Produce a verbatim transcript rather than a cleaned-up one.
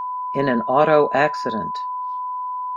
in an auto accident.